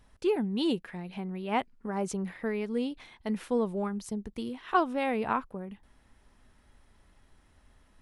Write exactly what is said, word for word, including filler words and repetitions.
"Dear me," cried Henriette, rising hurriedly and full of warm sympathy. "How very awkward."